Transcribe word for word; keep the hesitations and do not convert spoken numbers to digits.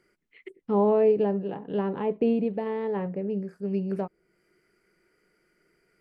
Thôi làm làm i tê đi ba, làm cái mình mình giỏi.